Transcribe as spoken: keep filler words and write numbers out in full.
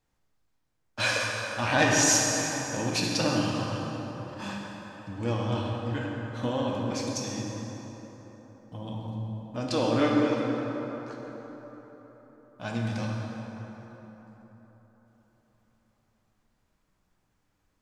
아이씨, 너무 쉽잖아. 뭐야, 이걸? 어, 너무 쉽지. 어, 난 좀 어려울 거야. 아닙니다.